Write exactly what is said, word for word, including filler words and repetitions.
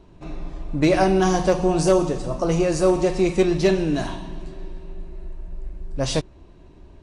بأنها تكون زوجته، وقال هي زوجتي في الجنة، لا شك